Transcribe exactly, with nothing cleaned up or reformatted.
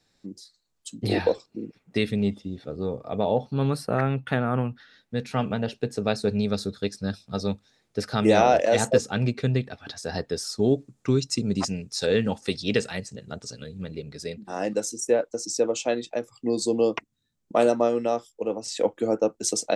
zu Ja, beobachten. definitiv. Also, aber auch, man muss sagen, keine Ahnung, mit Trump an der Spitze weißt du halt nie, was du kriegst, ne? Also, das kam ja Ja, auch. er Er ist hat halt, das angekündigt, aber dass er halt das so durchzieht mit diesen Zöllen, auch für jedes einzelne Land, das habe ich noch nie in meinem Leben gesehen. nein, das ist ja, das ist ja wahrscheinlich einfach nur so eine, meiner Meinung nach, oder was ich auch gehört habe, ist das